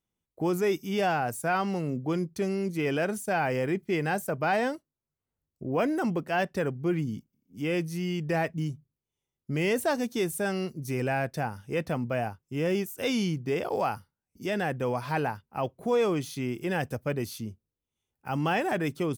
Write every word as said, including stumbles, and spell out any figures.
Ko zai iya samun guntun jelarsa ya rufe nasa bayan? Wannan buƙatar biri ya ji daɗi. Me yasa kake son jelata? Ya tambaya. Ya yi tsayi da yawa, yana da wahala, a koyaushe ina tafe da shi. Amma yana da kyau